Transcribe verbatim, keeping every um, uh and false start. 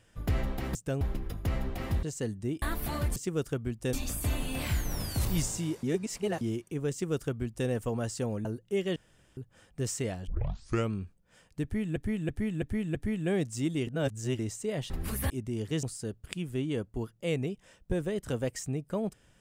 S L D. Voici votre bulletin. Ici, Yogi Skelaye et voici votre bulletin d'information et régionale de C H. From. Depuis, depuis, depuis, depuis, depuis lundi, les des C H et des résidences privées pour aînés peuvent être vaccinés contre